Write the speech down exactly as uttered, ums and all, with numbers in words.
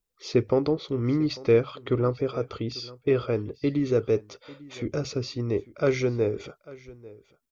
C'est pendant son ministère que l'impératrice et reine Élisabeth fut assassinée à Genève.